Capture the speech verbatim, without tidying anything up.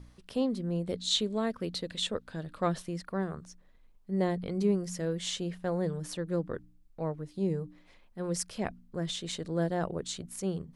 It came to me that she likely took a shortcut across these grounds, and that in doing so she fell in with Sir Gilbert, or with you, and was kept lest she should let out what she'd seen.